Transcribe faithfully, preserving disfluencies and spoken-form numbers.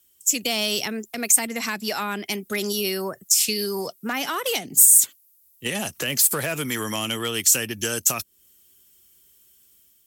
today. I'm, I'm excited to have you on and bring you to my audience. Yeah, thanks for having me, Romano. Really excited to talk